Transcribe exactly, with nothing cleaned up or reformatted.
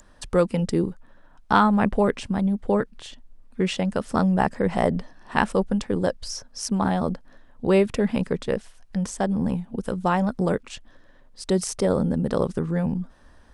broke into. "Ah, my porch, my new porch." Grushenka flung back her head, half opened her lips, smiled, waved her handkerchief, and suddenly, with a violent lurch, stood still in the middle of the room.